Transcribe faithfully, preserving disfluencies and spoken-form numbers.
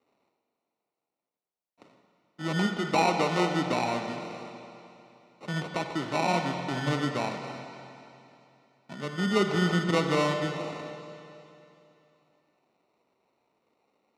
E é muito dada a novidade. Somos castigados por novidade. A Bíblia diz, entretanto,